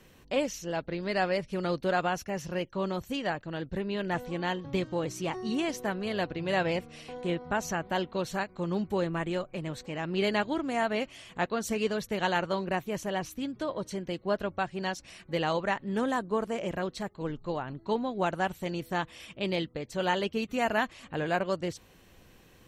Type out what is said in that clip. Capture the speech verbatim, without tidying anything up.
Es la primera vez que una autora vasca es reconocida con el Premio Nacional de Poesía y es también la primera vez que pasa tal cosa con un poemario en euskera. Miren Agurmeabe ha conseguido este galardón gracias a las ciento ochenta y cuatro páginas de la obra Nola Gorde Errautsa Kolkoan, cómo guardar ceniza en el pecho. La lekeitiarra, a lo largo de